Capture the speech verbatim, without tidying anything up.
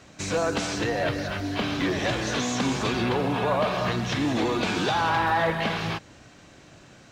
Success, you had a supernova and you were like